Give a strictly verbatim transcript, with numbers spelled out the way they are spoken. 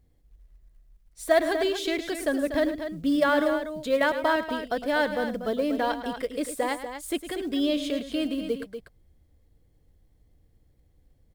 सरहदी सिड़क संगठन बी.आर.ओ., जेह्‌ड़ा भारती हथ्यारबंद बलें दा इक हिस्सा ऐ, सिक्किम दियें सिड़कें दी दिक्ख